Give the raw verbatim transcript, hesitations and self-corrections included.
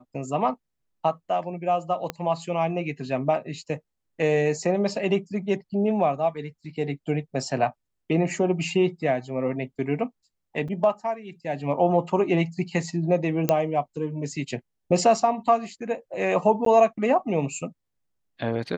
baktığın zaman. Hatta bunu biraz daha otomasyon haline getireceğim. Ben işte e, senin mesela elektrik yetkinliğin vardı abi, elektrik elektronik mesela. Benim şöyle bir şeye ihtiyacım var, örnek veriyorum. E, bir batarya ihtiyacım var. O motoru elektrik kesildiğinde devir daim yaptırabilmesi için. Mesela sen bu tarz işleri e, hobi olarak bile yapmıyor musun? Evet.